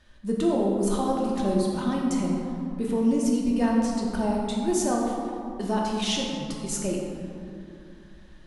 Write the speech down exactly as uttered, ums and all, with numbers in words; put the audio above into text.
The door was hardly closed behind him before Lizzie began to declare to herself that he shouldn't escape.